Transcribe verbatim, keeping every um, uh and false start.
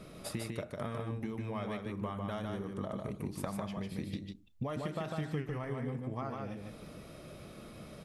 c'est un ou deux mois avec le bandage, le plaque et tout ça, moi je me suis dit, moi je suis pas sûr que j'aurais eu le même courage.